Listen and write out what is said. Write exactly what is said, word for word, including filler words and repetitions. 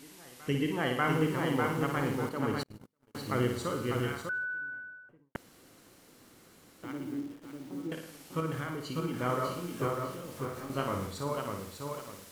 Tính đến ngày ba mươi tháng mười một năm hai nghìn không trăm mười chín, Bảo hiểm xã hội Việt Nam hơn hai mươi chín nghìn lao động tham gia bảo hiểm xã hội.